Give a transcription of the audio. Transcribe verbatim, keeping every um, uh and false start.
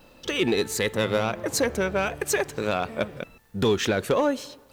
stehen et cetera et cetera et cetera. Durchschlag für euch.